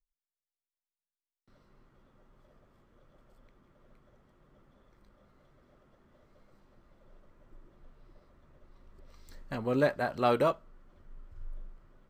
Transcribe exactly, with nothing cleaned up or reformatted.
And we'll let that load up.